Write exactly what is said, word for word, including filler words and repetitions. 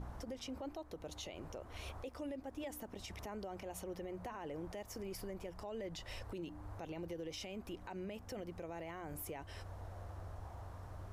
del cinquantotto per cento, e con l'empatia sta precipitando anche la salute mentale. Un terzo degli studenti al college, quindi parliamo di adolescenti, ammettono di provare ansia.